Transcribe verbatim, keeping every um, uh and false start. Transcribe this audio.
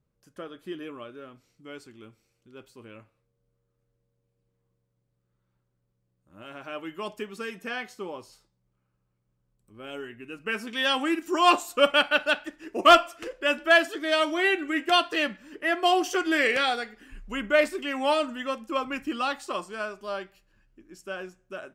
to try to kill him, right? Yeah, basically. The episode here. Uh, we got people saying thanks to us. Very good. That's basically a win for us. What? That's basically a win. We got him emotionally. Yeah, like we basically won. We got to admit he likes us. Yeah, it's like it's that. It's that.